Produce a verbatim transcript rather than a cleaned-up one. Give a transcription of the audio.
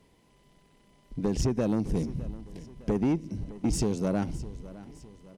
Del siete al once. Pedid y se os dará.